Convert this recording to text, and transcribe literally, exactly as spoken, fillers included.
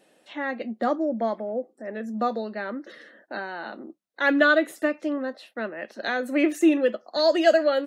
tag Double Bubble, and it's bubblegum. Um, I'm not expecting much from it, as we've seen with all the other ones.